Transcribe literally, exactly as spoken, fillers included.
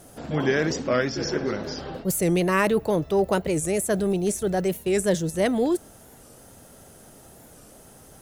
Mulheres, Paz e Segurança. O seminário contou com a presença do ministro da Defesa, José Múcio,